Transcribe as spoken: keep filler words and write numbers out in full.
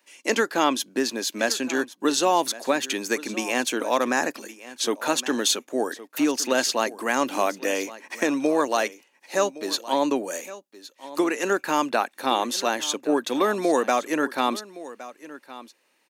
Intercom's Business Messenger resolves questions that can be answered automatically, so customer support feels less like Groundhog Day and more like help is on the way. Go to intercom dot com slash support to learn more about Intercom's